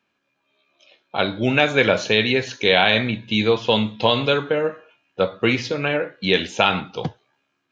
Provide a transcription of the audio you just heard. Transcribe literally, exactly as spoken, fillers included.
Algunas de las series que ha emitido son Thunderbird, The Prisoner y El Santo.